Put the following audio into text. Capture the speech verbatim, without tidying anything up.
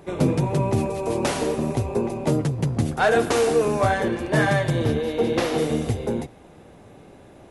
الفو والناني